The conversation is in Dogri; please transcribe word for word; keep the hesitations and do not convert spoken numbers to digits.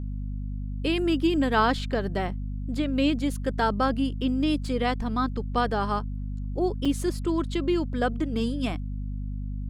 एह् मिगी नराश करदा ऐ जे में जिस कताबा गी इन्ने चिरै थमां तुप्पा दा हा, ओह् इस स्टोर च बी उपलब्ध नेईं ऐ।